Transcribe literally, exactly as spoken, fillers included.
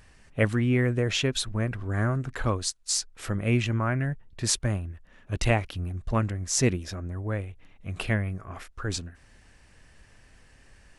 Every year their ships went round the coasts from Asia Minor to Spain, attacking and plundering cities on their way and carrying off prisoners.